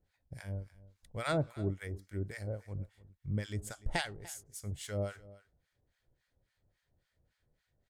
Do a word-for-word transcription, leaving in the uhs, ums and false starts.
Eh, och en annan cool racebrud, det är hon Melissa Paris som kör